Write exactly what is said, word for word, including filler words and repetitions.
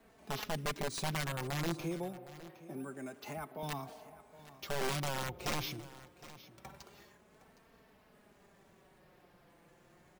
This would be considered our run cable, and we're going to tap off to another location.